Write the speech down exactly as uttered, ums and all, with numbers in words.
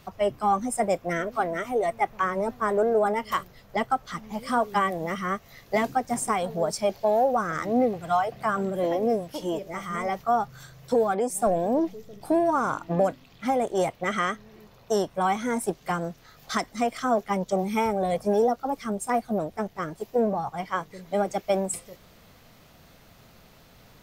เอาไปกรองให้เสด็จน้ำก่อนนะให้เหลือแต่ปลาเนื้อปลาล้วนๆนะคะแล้วก็ผัดให้เข้ากันนะคะแล้วก็จะใส่หัวไชโป๊หวานหนึ่งร้อยกรัมหรือหนึ่งขีดนะคะแล้วก็ถั่วลิสงคั่วบดให้ละเอียดนะคะอีกหนึ่งร้อยห้าสิบกรัมผัดให้เข้ากันจนแห้งเลยทีนี้เราก็ไปทำไส้ขนมต่างๆที่กุ้งบอกเลยค่ะไม่ว่าจะเป็น